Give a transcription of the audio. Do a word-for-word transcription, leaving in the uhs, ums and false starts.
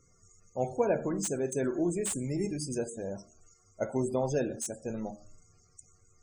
En quoi la police avait-elle osé se mêler de ses affaires? À cause d'Angèle, certainement.